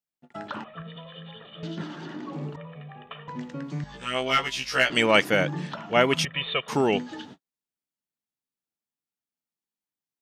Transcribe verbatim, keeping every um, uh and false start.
No, why would you trap me like that? Why would you be so cruel?